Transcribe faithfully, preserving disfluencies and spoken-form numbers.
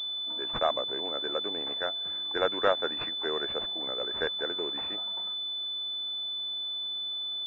del sabato e una della domenica, della durata di cinque ore ciascuna, dalle sette alle dodici,